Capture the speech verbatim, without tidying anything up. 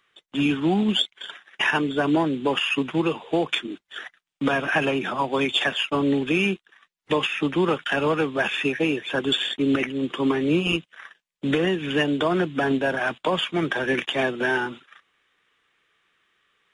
دیروز همزمان با صدور حکم بر علیه آقای کسرانوری با صدور قرار وثیقه صد و سی میلیون تومانی به زندان بندر عباس منتقل کردن.